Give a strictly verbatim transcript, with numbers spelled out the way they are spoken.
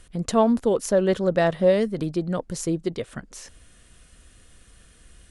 and Tom thought so little about her that he did not perceive the difference.